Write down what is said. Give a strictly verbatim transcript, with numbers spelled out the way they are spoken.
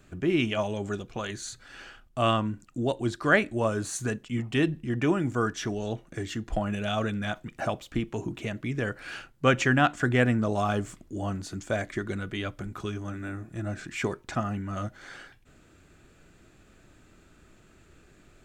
to be all over the place. Um, what was great was that you did, you're doing virtual, as you pointed out, and that helps people who can't be there, but you're not forgetting the live ones. In fact, you're going to be up in Cleveland in, in a short time. Uh,